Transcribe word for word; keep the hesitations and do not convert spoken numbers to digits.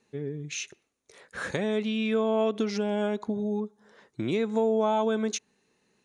Heli odrzekł, nie wołałem cię.